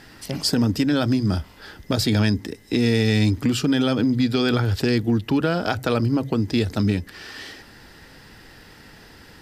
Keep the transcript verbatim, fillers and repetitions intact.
Sí. Se mantienen las mismas, básicamente. Eh, incluso en el ámbito de la cultura, hasta las mismas cuantías también.